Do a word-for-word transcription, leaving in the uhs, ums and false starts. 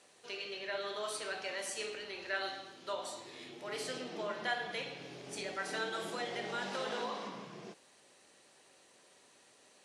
En el grado dos se va a quedar siempre en el grado dos. Por eso es importante, si la persona no fue al dermatólogo,